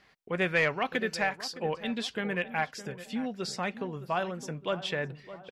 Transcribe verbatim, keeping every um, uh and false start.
Whether they are rocket attacks or indiscriminate acts that fuel the cycle of violence and bloodshed